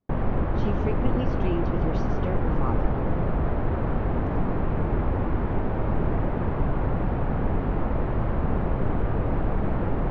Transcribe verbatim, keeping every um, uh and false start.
She frequently streams with her sister or father.